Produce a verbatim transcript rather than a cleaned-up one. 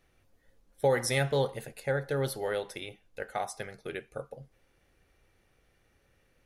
For example, if a character was royalty, their costume included purple.